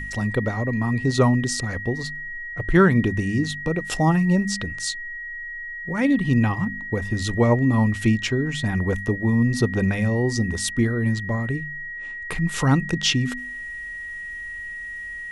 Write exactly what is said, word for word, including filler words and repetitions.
slink about among his own disciples, appearing to these but at flying instants. Why did he not, with his well-known features and with the wounds of the nails and the spear in his body, confront the chief